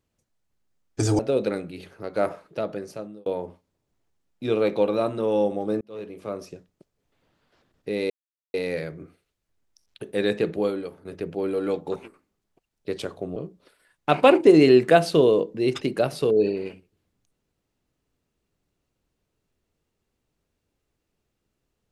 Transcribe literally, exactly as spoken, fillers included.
¿Qué se Está todo tranqui. Acá estaba pensando y recordando momentos de la infancia. Eh, eh, en este pueblo, en este pueblo loco que echas como. Aparte del caso, de este caso de.